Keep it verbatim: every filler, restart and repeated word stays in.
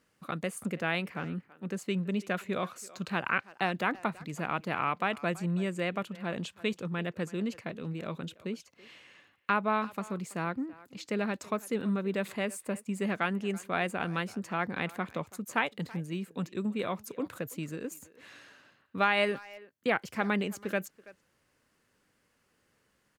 auch am besten gedeihen kann. Und deswegen bin ich dafür auch s- total a- äh, dankbar für diese Art der Arbeit, weil sie mir selber total entspricht und meiner Persönlichkeit irgendwie auch entspricht. Aber was soll ich sagen? Ich stelle halt trotzdem immer wieder fest, dass diese Herangehensweise an manchen Tagen einfach doch zu zeitintensiv und irgendwie auch zu unpräzise ist, weil ja, ich kann meine Inspiration